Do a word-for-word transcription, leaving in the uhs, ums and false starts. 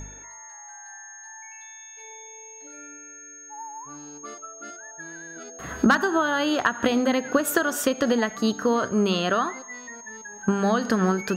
Vado poi a prendere questo rossetto della Kiko nero, molto molto